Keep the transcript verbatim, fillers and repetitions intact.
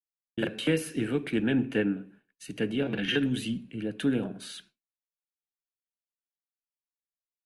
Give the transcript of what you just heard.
La pièce évoque les mêmes thèmes, c'est-à-dire la jalousie et la tolérance.